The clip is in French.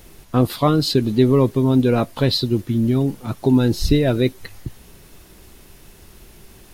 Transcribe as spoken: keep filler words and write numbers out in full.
En France, le développement de la presse d'opinion a commencé avec.